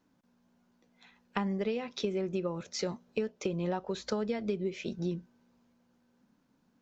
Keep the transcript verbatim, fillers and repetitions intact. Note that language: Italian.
Andrea chiese il divorzio e ottenne la custodia dei due figli.